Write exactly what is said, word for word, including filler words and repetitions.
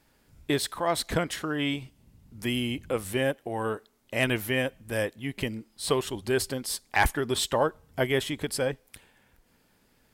Is cross country the event or an event that you can social distance after the start, I guess you could say?